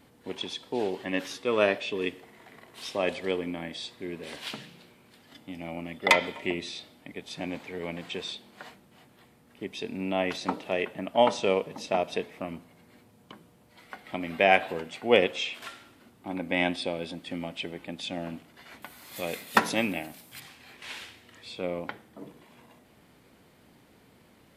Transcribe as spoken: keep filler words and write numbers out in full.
which is cool, and it still actually slides really nice through there. You know, when I grab the piece, I could send it through, and it just keeps it nice and tight, and also it stops it from coming backwards, which on the bandsaw isn't too much of a concern, but it's in there. So